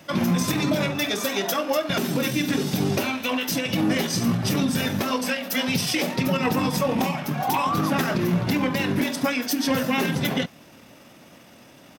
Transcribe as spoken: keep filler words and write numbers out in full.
The city where them niggas say you don't want nothing, but if you do, I'm gonna tell you this. Choosing folks ain't really shit. You wanna roll so hard all the time. You and that bitch playing two short rhymes. If you